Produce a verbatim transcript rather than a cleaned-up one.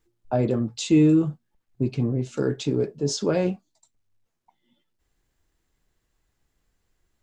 item two, we can refer to it this way.